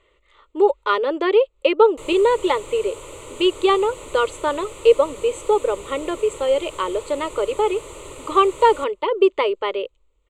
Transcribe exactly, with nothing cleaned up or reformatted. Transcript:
ମୁଁ ଆନନ୍ଦରେ ଏବଂ ବିନା କ୍ଲାନ୍ତିରେ ବିଜ୍ଞାନ, ଦର୍ଶନ ଏବଂ ବିଶ୍ୱ ବ୍ରହ୍ମାଣ୍ଡ ବିଷୟରେ ଆଲୋଚନା କରିବାରେ ଘଣ୍ଟା ଘଣ୍ଟା ବିତାଇପାରେ।